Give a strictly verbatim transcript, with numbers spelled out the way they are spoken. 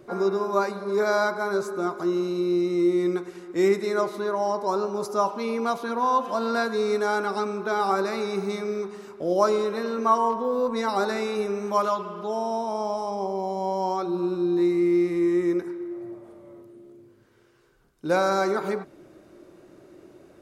نعبد وإياك نستعين اهدنا الصراط المستقيم صراط الذين أنعمت عليهم غير المغضوب عليهم ولا الضالين لا يحب